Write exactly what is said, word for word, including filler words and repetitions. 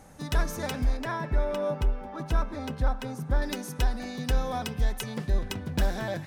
You don't say me nado. We chopping, chopping, spending, spending. You know I'm getting dough. Uh-huh.